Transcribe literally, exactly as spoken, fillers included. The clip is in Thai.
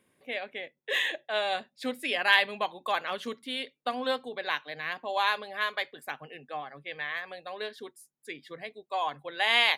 โอเคโอเคเออชุดสีอะไรมึงบอกกูก่อนเอาชุดที่ต้องเลือกกูเป็นหลักเลยนะเพราะว่ามึงห้ามไปปรึกษาคนอื่นก่อนโอเคไหมมึงต้องเลือกชุดสี่ชุดให้กูก่อนคนแรก